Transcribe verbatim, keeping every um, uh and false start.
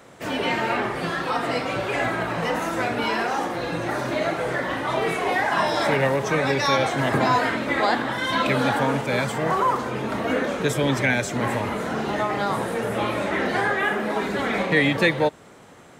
I'll take this from you. Sweetheart, what should I do if they ask for my phone? What? Give them the phone if they ask for it? This woman's gonna ask for my phone. I don't know. Here, you take both.